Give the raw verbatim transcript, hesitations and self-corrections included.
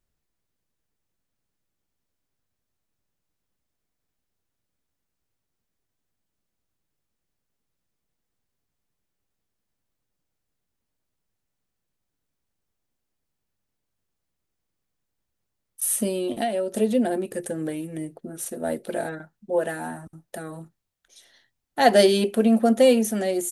Sim, é é outra dinâmica também, né? Quando você vai pra morar e tal. É, daí por enquanto é isso, né?